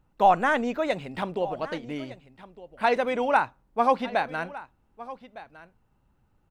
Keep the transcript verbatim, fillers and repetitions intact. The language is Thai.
ก่อนหน้านี้ก็ยังเห็นทำตัวปกติดีใครจะไปรู้ล่ะว่าเขาคิดแบบนั้นว่าเขาคิดแบบนั้น